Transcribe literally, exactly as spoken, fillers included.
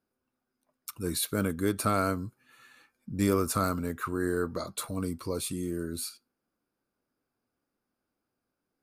They spent a good time, deal of time in their career, about twenty plus years,